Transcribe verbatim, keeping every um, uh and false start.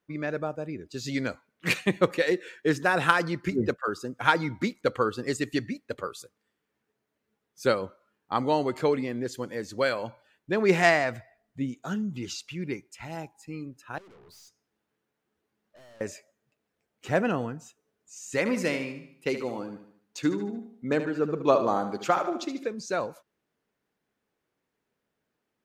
be mad about that either, just so you know. Okay? It's not how you beat the person. How you beat the person is if you beat the person. So I'm going with Cody in this one as well. Then we have the undisputed tag team titles as Kevin Owens, Sami Zayn take on two members of the Bloodline, the Tribal Chief himself,